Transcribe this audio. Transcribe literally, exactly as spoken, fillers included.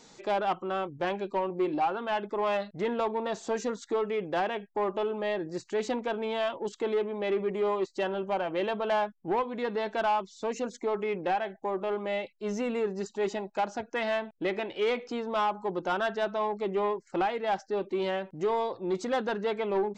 कर अपना bank account भी लाजम ऐड करवाएं। जिन लोगों ने सोशल सिक्योरिटी डायरेक्ट पोर्टल में रजिस्ट्रेशन करनी है उसके लिए भी मेरी वीडियो इस चैनल पर अवेलेबल है। वो वीडियो देखकर आप सोशल सिक्योरिटी डायरेक्ट पोर्टल में इजीली रजिस्ट्रेशन कर सकते हैं। लेकिन एक चीज मैं आपको बताना चाहता हूं कि जो फलाई रियासतें होती हैं, जो निचले दर्जे के लोगों